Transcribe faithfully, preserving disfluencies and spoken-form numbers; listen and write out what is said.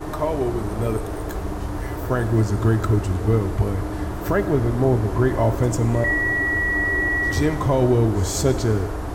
Caldwell was another. Frank was a great coach as well, but Frank was more of a great offensive mind. Jim Caldwell was such a